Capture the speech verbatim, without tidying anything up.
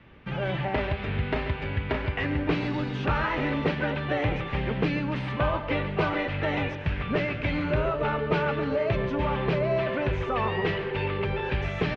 her hair. And we were trying different things, and we were smoking funny things, making love out by the lake to our favorite song.